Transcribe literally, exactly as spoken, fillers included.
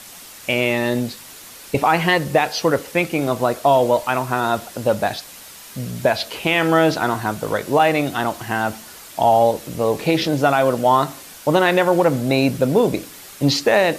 And if I had that sort of thinking of like, oh, well, I don't have the best best cameras, I don't have the right lighting, I don't have all the locations that I would want, well, then I never would have made the movie. Instead,